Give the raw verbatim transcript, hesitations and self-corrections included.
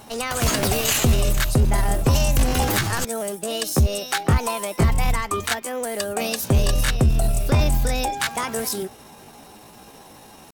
And now it's a big shit. She about business, I'm doing big shit. I never thought that I'd be fucking with a rich bitch. Flip, flip, got Gucci.